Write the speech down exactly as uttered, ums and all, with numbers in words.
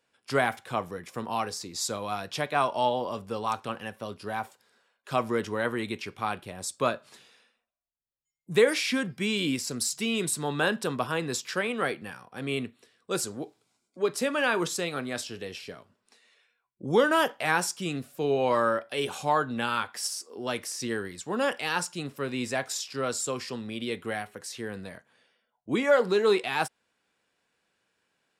draft coverage from Odyssey. So uh, check out all of the Locked On N F L draft coverage wherever you get your podcasts. But there should be some steam, some momentum behind this train right now. I mean, listen, w- what Tim and I were saying on yesterday's show, we're not asking for a Hard Knocks-like series. We're not asking for these extra social media graphics here and there. We are literally asking